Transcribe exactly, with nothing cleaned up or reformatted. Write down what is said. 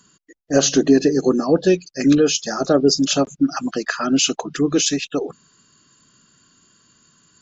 Er studierte Aeronautik, Englisch, Theaterwissenschaften, amerikanische Kulturgeschichte und